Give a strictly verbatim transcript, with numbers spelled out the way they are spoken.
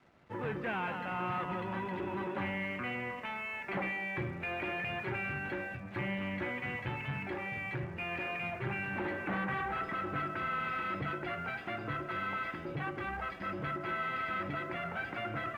जाता हूँ